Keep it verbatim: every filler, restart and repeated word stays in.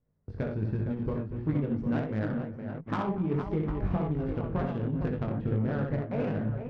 discusses his new book, Freedom's Nightmare, how he escaped communist oppression to come to America, and